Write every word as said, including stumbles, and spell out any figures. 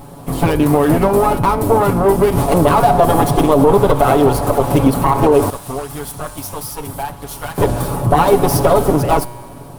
anymore. You know what? I'm going Ruben. And now that Leatherwood's getting a little bit of value as a couple of piggies populate the board here. Sparky's still sitting back, distracted by the skeletons as